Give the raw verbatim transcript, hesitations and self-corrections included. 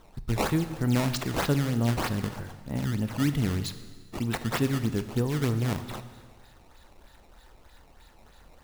In pursuit, her master suddenly lost sight of her, and in a few days, she was considered either killed or lost.